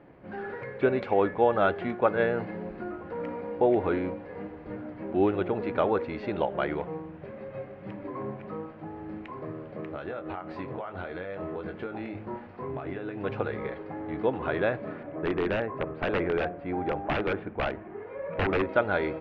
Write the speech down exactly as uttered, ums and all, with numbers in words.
將啲菜乾啊、豬骨咧煲佢半個鐘至九個字先落米喎。嗱，因為拍攝關係咧，我就將啲米咧拎咗出嚟嘅。如果唔係咧，你哋咧就唔使理佢嘅，照樣擺佢喺雪櫃。到你真係